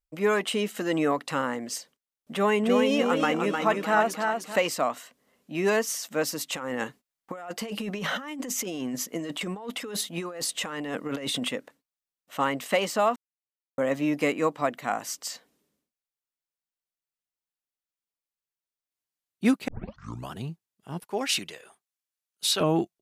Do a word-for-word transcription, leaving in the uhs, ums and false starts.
Bureau Chief for the New York Times. Join, Join me on my, on new, my podcast, new podcast, Face Off, U S versus China, where I'll take you behind the scenes in the tumultuous U S China relationship. Find Face Off wherever you get your podcasts. You care about your money? Of course you do. So